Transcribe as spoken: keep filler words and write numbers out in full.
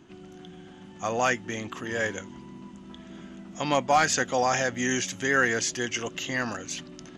I like being creative. On my bicycle, I have used various digital cameras.